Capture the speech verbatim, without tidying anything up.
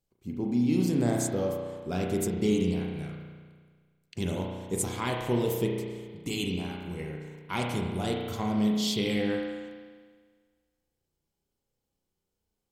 People be using that stuff like it's a dating app now. You know, it's a high prolific dating app where I can like, comment, share,